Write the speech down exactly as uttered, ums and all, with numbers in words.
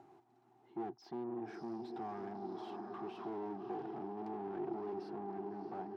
He had seen the shooting star and was persuaded that a winning light lay somewhere nearby.